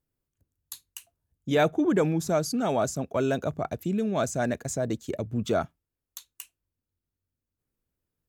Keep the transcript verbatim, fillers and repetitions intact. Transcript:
Yakubu da Musa suna wasan ƙwallon ƙafa a filin wasa na ƙasa da ke Abuja.